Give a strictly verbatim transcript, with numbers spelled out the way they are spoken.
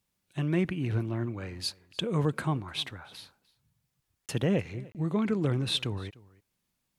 and maybe even learn ways to overcome our stress. Today, we're going to learn the story